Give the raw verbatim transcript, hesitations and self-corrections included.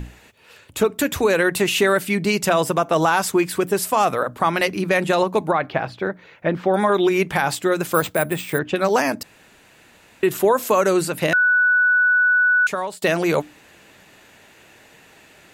took to Twitter to share a few details about the last weeks with his father, a prominent evangelical broadcaster and former lead pastor of the First Baptist Church in Atlanta. Did four photos of him, Charles Stanley,